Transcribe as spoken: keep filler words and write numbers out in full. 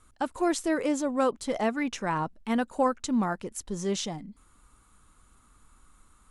Of course, there is a rope to every trap and a cork to mark its position.